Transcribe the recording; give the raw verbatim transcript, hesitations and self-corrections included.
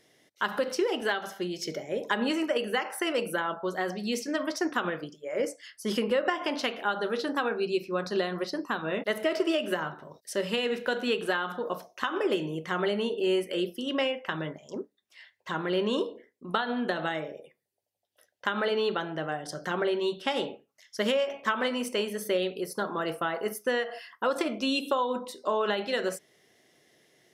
I've got two examples for you today. I'm using the exact same examples as we used in the written Tamil videos. So you can go back and check out the written Tamil video if you want to learn written Tamil. Let's go to the example. So here we've got the example of Tamilini. Tamilini is a female Tamil name. Tamilini Bandaval. Tamilini Bandaval. So Tamilini came. So here Tamilini stays the same. It's not modified. It's the, I would say, default, or like, you know, the